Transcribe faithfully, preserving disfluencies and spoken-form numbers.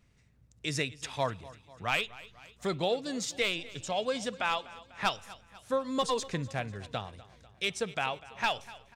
is a target, right? For Golden State, it's always about health. For most contenders, Donnie, it's about health.